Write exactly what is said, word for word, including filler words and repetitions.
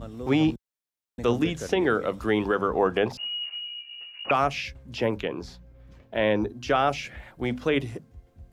We, the lead singer of Green River Ordinance, Josh Jenkins. And Josh, we played